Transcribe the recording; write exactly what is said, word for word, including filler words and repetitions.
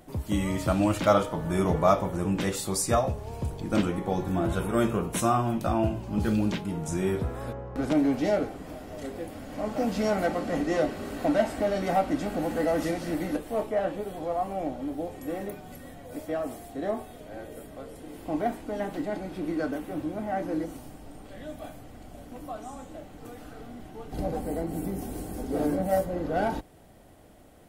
que chamou os caras para poder roubar, para fazer um teste social. E estamos aqui para a última. Já virou a introdução, então não tem muito o que dizer. Precisando de um dinheiro? Não tem dinheiro, né, para perder. Conversa com ele ali rapidinho que eu vou pegar o dinheiro de vida. Pô, quer ajuda, eu vou lá no, no bolso dele e pego, entendeu? É, pode ser. Conversa com ele rapidinho, a gente divide, deve ter uns mil reais ali. Entendeu, pai? Não pode não, chefe. Vou pegar de vida. Mil reais aí já.